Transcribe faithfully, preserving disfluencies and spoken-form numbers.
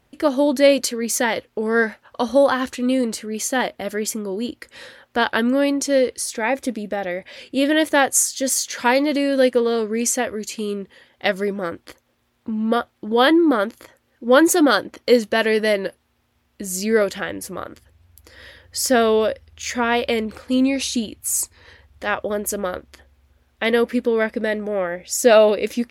take a whole day to reset or a whole afternoon to reset every single week. But I'm going to strive to be better, even if that's just trying to do like a little reset routine every month. Mo- one month, once a month is better than zero times a month. So try and clean your sheets that once a month. I know people recommend more, so if you